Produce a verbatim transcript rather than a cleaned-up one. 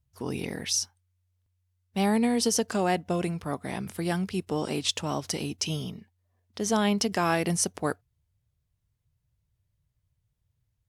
school years. Mariners is a co-ed boating program for young people aged twelve to eighteen, designed to guide and support